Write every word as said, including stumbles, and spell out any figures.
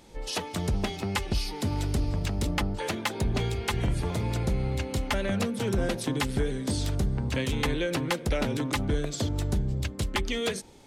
And I don't do lie to the face. And you let me metal look best. Picking waist.